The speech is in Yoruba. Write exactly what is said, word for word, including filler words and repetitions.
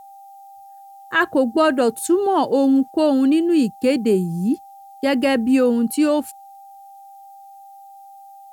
A kò gbọdọ̀ túmọ̀ ohunkóhun nínú ìkéde yìí gẹ́gẹ́ bí ohun tí ó